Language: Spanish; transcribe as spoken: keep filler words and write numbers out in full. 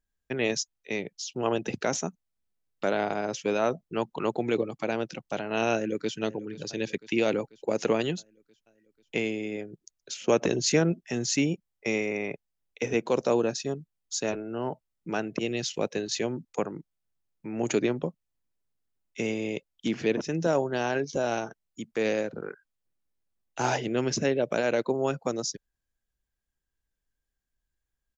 es eh, sumamente escasa para su edad, no, no cumple con los parámetros para nada de lo que es una comunicación efectiva a los cuatro años. Eh, su atención en sí eh, es de corta duración, o sea, no mantiene su atención por mucho tiempo eh, y presenta una alta hiper... Ay, no me sale la palabra, ¿cómo es cuando se...